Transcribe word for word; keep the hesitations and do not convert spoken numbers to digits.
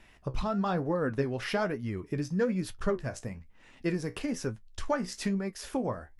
Upon my word, they will shout at you. It is no use protesting. It is a case of twice two makes four.